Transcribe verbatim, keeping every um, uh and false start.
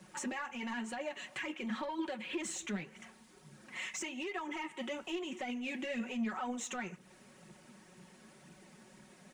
about in Isaiah, taking hold of his strength. See, you don't have to do anything you do in your own strength.